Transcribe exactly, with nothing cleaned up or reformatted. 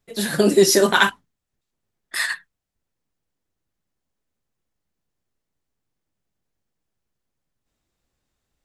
Deixa lá.